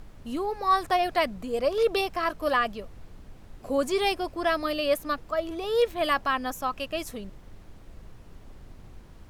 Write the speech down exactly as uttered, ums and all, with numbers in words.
यो मल त एउटा धेरै बेकारको लाग्यो। खोजिरहेको कुरा मैले यसमा कहिल्यै फेला पार्न सकेकै छुइँन।